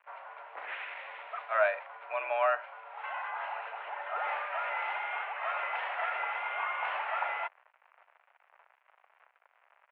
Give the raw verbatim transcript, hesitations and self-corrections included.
Alright, one more.